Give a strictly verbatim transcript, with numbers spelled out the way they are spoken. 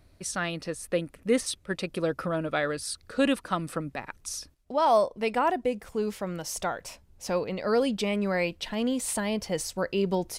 Scientists think this particular coronavirus could have come from bats. Well, they got a big clue from the start. So in early January, Chinese scientists were able